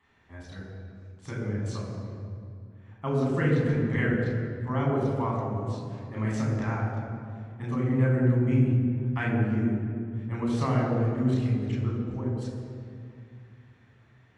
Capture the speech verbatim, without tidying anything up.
Master, said the man softly. I was afraid you couldn't bear it, for I was fatherless, and my son died. And though you never knew me, I knew you, and was sorry when the news came that your little boy was